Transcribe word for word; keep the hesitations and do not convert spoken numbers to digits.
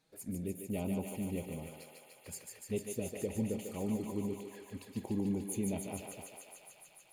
in den letzten Jahren noch viel mehr gemacht. Das Netzwerk der hundert Frauen gegründet und die Kolumne zehn nach acht.